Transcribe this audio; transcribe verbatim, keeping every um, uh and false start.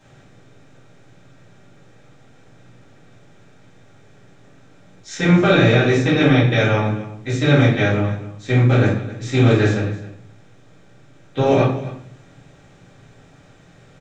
Simple है यार, इसीलिए मैं कह रहा हूँ, इसीलिए मैं कह रहा हूँ सिंपल है, इसी वजह से। तो